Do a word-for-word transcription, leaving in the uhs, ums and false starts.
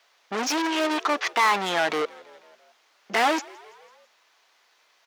無人ヘリコプターによる第